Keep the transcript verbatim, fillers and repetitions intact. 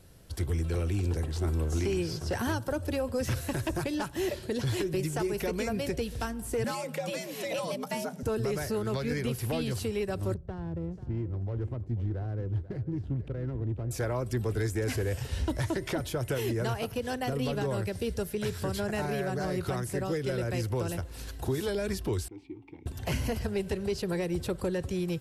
quelli della Linda che stanno lì. Sì, cioè, ah, proprio così. quella, quella, pensavo effettivamente i panzerotti e no, le pentole vabbè, sono più dire, difficili voglio, da portare. Sì, non voglio farti girare lì sul treno con i panzerotti, potresti essere cacciata via. No, è che non arrivano, vagone. Capito Filippo? Non arrivano eh, beh, i ecco, panzerotti e le pentole. Risposta. Quella è la risposta. Sì, okay. Mentre invece magari i cioccolatini